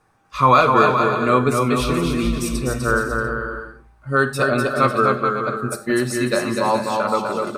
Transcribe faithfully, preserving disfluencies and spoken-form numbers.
However, Nova's mission leads to her her to uncover a conspiracy that involves Shadow Boy.